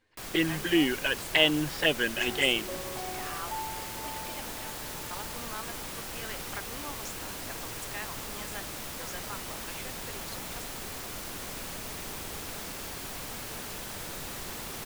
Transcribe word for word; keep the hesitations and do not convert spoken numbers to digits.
In blue, that's N seven again.